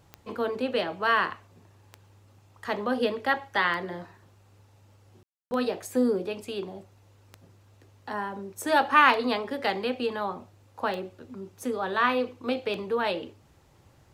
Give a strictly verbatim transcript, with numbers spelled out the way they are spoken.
เป็นคนที่แบบว่าขันบ่เห็นกับตานะบ่อยากซื้อจังซี่นะเสื้อผ้าอีหยังคือกันเด้พี่น้องข่อยซื้อออนไลน์ไม่เป็นด้วย